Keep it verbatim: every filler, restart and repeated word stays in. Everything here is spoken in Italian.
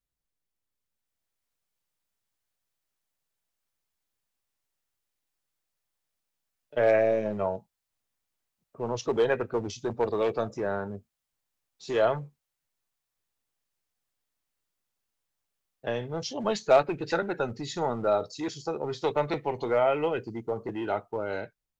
Eh no, conosco bene perché ho vissuto in Portogallo tanti anni. Sì, eh? Eh, non sono mai stato, mi piacerebbe tantissimo andarci. Io sono stato- ho vissuto tanto in Portogallo e ti dico anche lì l'acqua è